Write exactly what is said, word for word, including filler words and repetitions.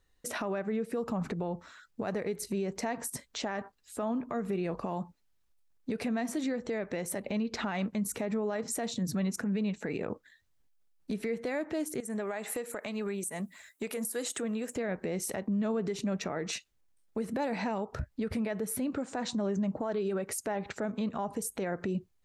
however you feel comfortable, whether it's via text, chat, phone, or video call. You can message your therapist at any time and schedule live sessions when it's convenient for you. If your therapist isn't the right fit for any reason, you can switch to a new therapist at no additional charge. With BetterHelp, you can get the same professionalism and quality you expect from in-office therapy.